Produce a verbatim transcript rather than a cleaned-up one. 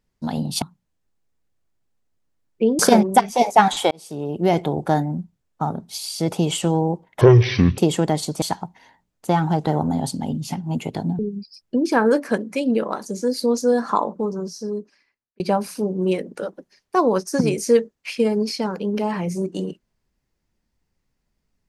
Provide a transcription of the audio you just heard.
么影响？线在线上学习阅读跟呃实体书看实体书的时间少，这样会对我们有什么影响？你觉得呢？嗯，影响是肯定有啊，只是说是好或者是比较负面的。但我自己是偏向应该还是以